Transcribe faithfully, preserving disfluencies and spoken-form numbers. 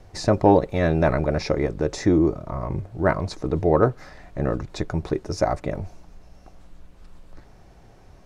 simple, and then I'm gonna show you the two um, rounds for the border in order to complete this afghan.